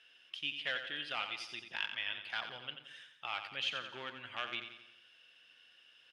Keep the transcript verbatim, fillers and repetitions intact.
Key characters, obviously Batman, Catwoman, uh, Commissioner Gordon, Harvey